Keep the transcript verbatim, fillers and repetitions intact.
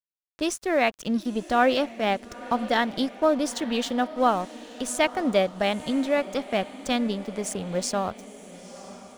This direct inhibitory effect of the unequal distribution of wealth is seconded by an indirect effect tending to the same result.